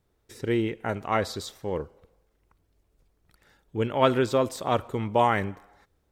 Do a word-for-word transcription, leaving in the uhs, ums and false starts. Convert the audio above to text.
three and ISIS four. When all results are combined,